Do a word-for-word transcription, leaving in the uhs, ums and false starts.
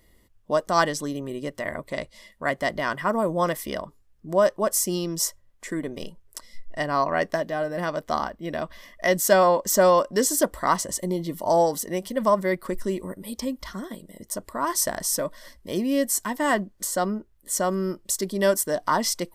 What thought is leading me to get there? Okay, write that down. How do I want to feel? What what seems true to me? And I'll write that down and then have a thought, you know. And so so this is a process, and it evolves, and it can evolve very quickly, or it may take time. It's a process. So maybe it's, I've had some some sticky notes that I stick